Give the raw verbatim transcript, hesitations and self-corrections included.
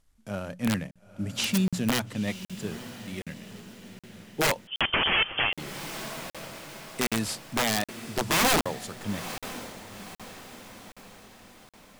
uh, internet. Machines are not connected to the internet. Well, is that the virals are connected.